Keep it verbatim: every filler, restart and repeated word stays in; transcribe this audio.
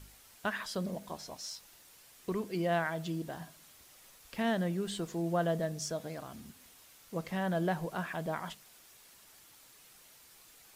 أحسن القصص رؤيا عجيبة. كان يوسف ولدا صغيرا وكان له أحد عشر